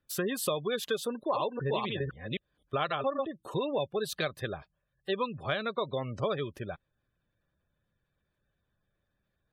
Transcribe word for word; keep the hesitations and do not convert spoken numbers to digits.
ସେହି ସବୱେ ଷ୍ଟେସନକୁ ଆଉ ଫେରିବି ନାହିଁ। ପ୍ଲାଟଫର୍ମଟି ଖୁବ୍ ଅପରିଷ୍କାର ଥିଲା ଏବଂ ଭୟାନକ ଗନ୍ଧ ହେଉଥିଲା।